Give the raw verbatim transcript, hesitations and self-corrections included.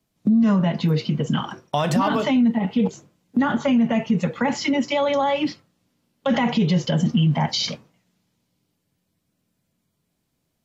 No, that Jewish kid does not. On top not of saying that that kid's not saying that that kid's oppressed in his daily life, but that kid just doesn't need that shit.